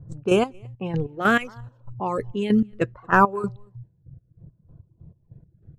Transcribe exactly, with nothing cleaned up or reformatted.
Death and life are in the power